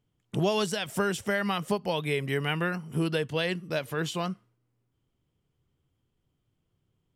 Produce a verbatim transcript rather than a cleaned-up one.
What was that first Fairmont football game? Do you remember who they played? That first one?